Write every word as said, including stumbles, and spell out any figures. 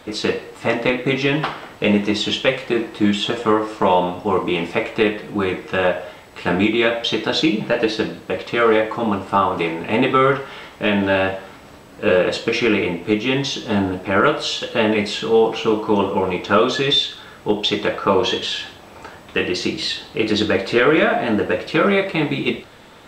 It's a fantail pigeon, and it is suspected to suffer from or be infected with uh, Chlamydia psittaci. That is a bacteria common found in any bird, and uh, uh, especially in pigeons and parrots, and it's also called ornithosis or psittacosis, the disease. It is a bacteria, and the bacteria can be